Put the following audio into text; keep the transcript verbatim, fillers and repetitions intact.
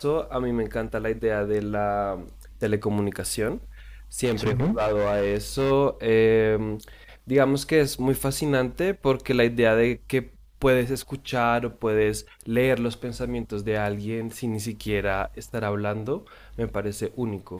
A mí me encanta la idea de la telecomunicación. Siempre he Sí. jugado a eso. Em, digamos que es muy fascinante porque la idea de que puedes escuchar o puedes leer los pensamientos de alguien sin ni siquiera estar hablando, me parece único.